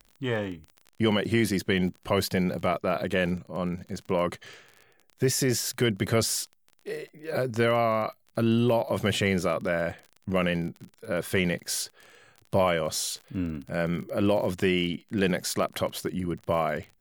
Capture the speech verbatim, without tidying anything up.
Yeah. Your mate Hughesy's been posting about that again on his blog. This is good because uh, there are a lot of machines out there running uh, Phoenix BIOS. Mm. Um, a lot of the Linux laptops that you would buy